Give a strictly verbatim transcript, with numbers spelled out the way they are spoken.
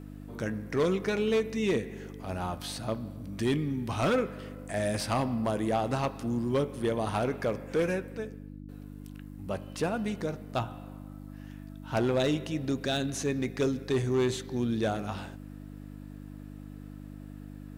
Control कर लेती है और आप सब दिन भर ऐसा मर्यादा पूर्वक व्यवहार करते रहते। बच्चा भी करता। हलवाई की दुकान से निकलते हुए स्कूल जा रहा है,